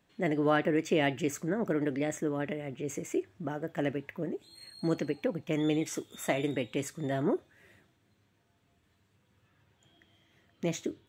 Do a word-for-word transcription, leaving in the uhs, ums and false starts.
దానికి వాటర్ వచ్చి యాడ్ చేసుకున్నాం. ఒక రెండు గ్లాసులు వాటర్ యాడ్ చేసేసి బాగా కలబెట్టుకొని మూత పెట్టి ఒక టెన్ మినిట్స్ సైడ్ని పెట్టేసుకుందాము. నెక్స్ట్